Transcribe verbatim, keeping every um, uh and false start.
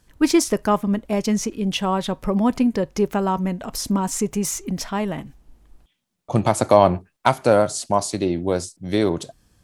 which is the government agency in charge of promoting the development of smart cities in Thailand. Kun Pasakon, after smart city was built,